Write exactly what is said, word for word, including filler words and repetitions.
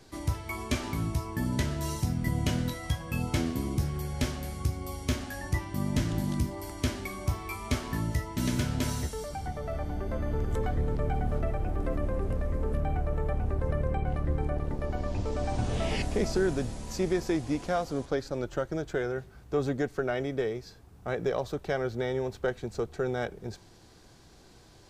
Okay, sir, the C V S A decals have been placed on the truck and the trailer. Those are good for ninety days. All right, they also count as an annual inspection, so turn that in